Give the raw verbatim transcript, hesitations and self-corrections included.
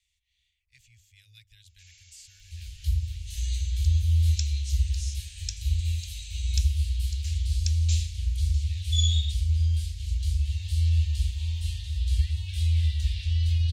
If you feel like there's been a concerted